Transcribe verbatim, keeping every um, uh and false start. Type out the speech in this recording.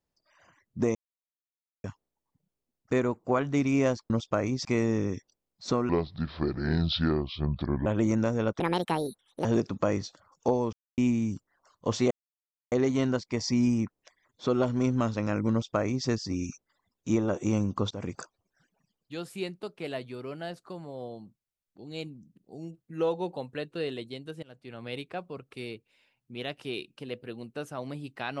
de pero ¿cuál dirías en los países que son las diferencias entre las leyendas de Latinoamérica y las de tu país? O si, o si hay leyendas que sí son las mismas en algunos países y, y, en, la- y en Costa Rica. Yo siento que La Llorona es como un, en- un logo completo de leyendas en Latinoamérica porque mira que, que le preguntas a un mexicano